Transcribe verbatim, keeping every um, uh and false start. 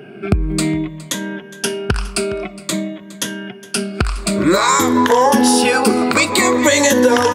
I want you, we can bring it down.